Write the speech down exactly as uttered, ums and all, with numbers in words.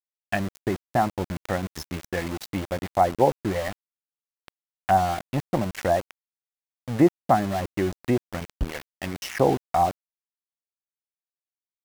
and it's examples in parentheses there you see. But if I go to a uh, instrument track, this sign right here is different here, and it shows us